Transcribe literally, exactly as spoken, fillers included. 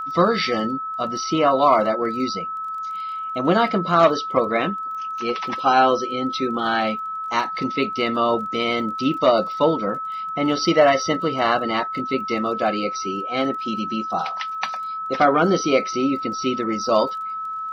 version of the C L R that we're using. And when I compile this program, it compiles into my app config demo bin debug folder, and you'll see that I simply have an app config demo dot E X E and a P D B file. If I run this E X E, you can see the result.